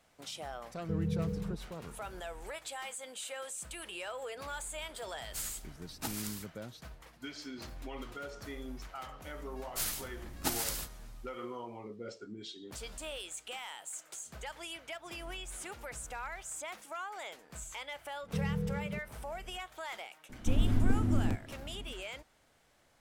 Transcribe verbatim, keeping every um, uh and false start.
Show. Time to reach out to Chris Weber. From the Rich Eisen Show studio in Los Angeles. Is this team the best? This is one of the best teams I've ever watched play before, let alone one of the best in Michigan. Today's guests, W W E superstar Seth Rollins, N F L draft writer for The Athletic, Dane Brugler, comedian